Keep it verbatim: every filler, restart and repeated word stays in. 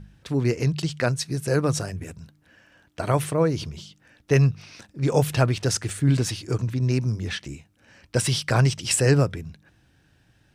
wo wir endlich ganz wir selber sein werden. Darauf freue ich mich. Denn wie oft habe ich das Gefühl, dass ich irgendwie neben mir stehe. Dass ich gar nicht ich selber bin.